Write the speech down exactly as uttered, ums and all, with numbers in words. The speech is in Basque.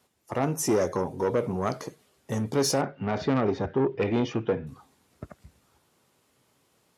Frantziako gobernuak enpresa nazionalizatu egin zuten.